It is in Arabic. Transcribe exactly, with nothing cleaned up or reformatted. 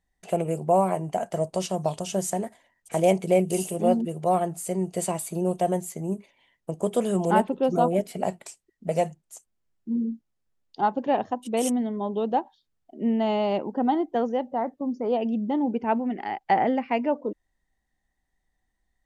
كانوا بيكبروا عند تلتاشر اربعتاشر سنة. حاليا تلاقي البنت والولد مم. بيكبروا عند سن تسع سنين وثمان سنين من كتر على الهرمونات فكرة صح. والكيماويات في الأكل. بجد. مم. على فكرة أخدت بالي من الموضوع ده، إن وكمان التغذية بتاعتهم سيئة جدا وبيتعبوا من أ- أقل حاجة، وكل